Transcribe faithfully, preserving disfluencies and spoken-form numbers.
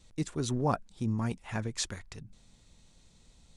It was what he might have expected.